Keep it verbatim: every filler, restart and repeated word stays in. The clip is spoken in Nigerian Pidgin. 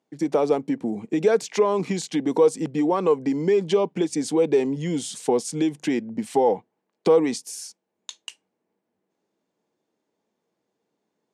fifty thousand people. E get strong history because e be one of the major places where dem use for slave trade before. Tourists.